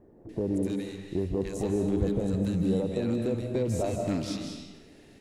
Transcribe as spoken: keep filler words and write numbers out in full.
který je zodpovědný za ten výběr a ten výběr chtěl Batíš.